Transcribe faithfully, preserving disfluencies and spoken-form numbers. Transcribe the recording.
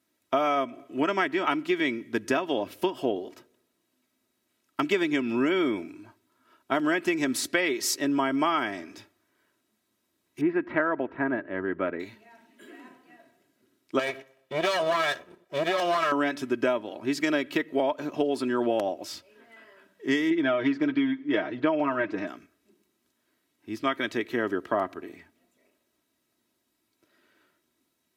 Um, what am I doing? I'm giving the devil a foothold. I'm giving him room. I'm renting him space in my mind. He's a terrible tenant, everybody. Yeah, yeah, yeah. Like, you don't want you don't want to rent to the devil. He's going to kick wall, holes in your walls. He, you know, he's going to do, yeah, you don't want to rent to him. He's not going to take care of your property.